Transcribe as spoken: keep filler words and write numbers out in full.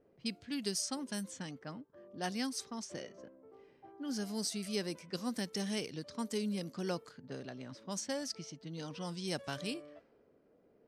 Depuis plus de cent vingt-cinq ans, l'Alliance française. Nous avons suivi avec grand intérêt le trente et unième colloque de l'Alliance française qui s'est tenu en janvier à Paris.